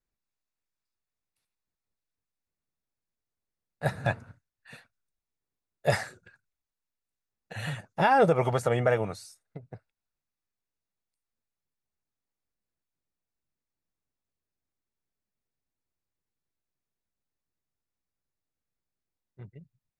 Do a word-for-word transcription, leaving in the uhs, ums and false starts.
Ah, no te preocupes, también veré algunos. Ujú.